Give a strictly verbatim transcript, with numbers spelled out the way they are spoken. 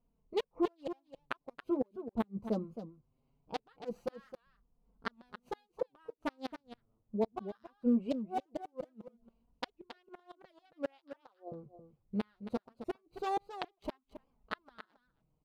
ne kuro yɛ akɔto wɔ nipa ntam. Ɛba ne saa amansan kɔ baatan a wɔba asomdwe dawuro mu adwuma no ma yɛ mmerɛ ama wɔn na ntɔkɔtɔntɔn atwa ama